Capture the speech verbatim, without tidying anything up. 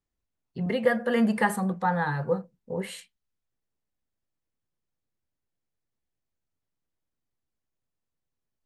E obrigado pela indicação do Panágua. Oxe,